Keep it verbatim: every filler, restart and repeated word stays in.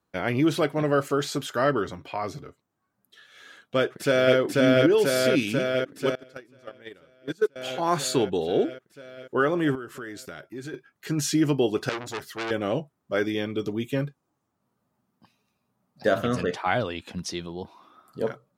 And he was like one of our first subscribers, I'm positive. But uh, uh, we'll uh, see uh, what the Titans are made of. Is it possible, or let me rephrase that, is it conceivable the Titans are three and oh by the end of the weekend? Definitely. It's entirely conceivable. Yep.